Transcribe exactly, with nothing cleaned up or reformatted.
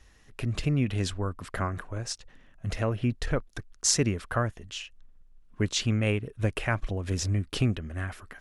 continued his work of conquest until he took the city of Carthage, which he made the capital of his new kingdom in Africa.